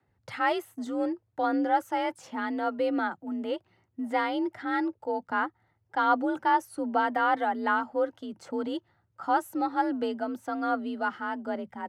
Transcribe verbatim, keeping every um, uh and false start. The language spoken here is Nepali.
अट्ठाइस जुन पन्ध्र सय छयानब्बेमा उनले जाइन खान कोका, काबुलका सुब्बादार र लाहोरकी छोरी खसमहल बेगमसँग विवाह गरेका